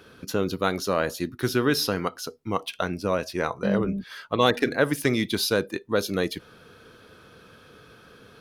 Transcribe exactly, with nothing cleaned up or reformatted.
in terms of anxiety, because there is so much much anxiety out there. Mm. And, and I can, everything you just said, it resonated